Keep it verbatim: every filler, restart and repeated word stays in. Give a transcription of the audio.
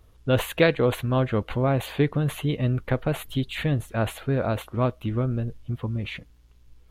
The Schedules module provides frequency and capacity trends as well as route development information.